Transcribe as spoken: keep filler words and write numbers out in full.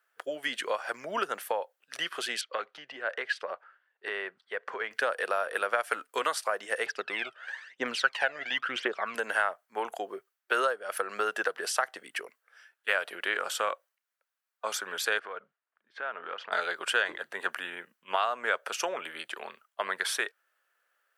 bruge video og have muligheden for lige præcis at give de her ekstra øh, ja, pointer, eller, eller i hvert fald understrege de her ekstra dele, jamen så kan vi lige pludselig ramme den her målgruppe bedre i hvert fald med det, der bliver sagt i videoen. Ja, det er jo det, og så også som jeg sagde på, at især når vi også snakker rekruttering, at den kan blive meget mere personlig i videoen, og man kan se